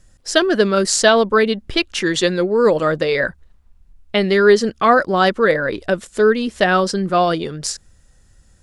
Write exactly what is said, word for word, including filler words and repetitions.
Some of the most celebrated pictures in the world are there, and there is an art library of thirty thousand volumes.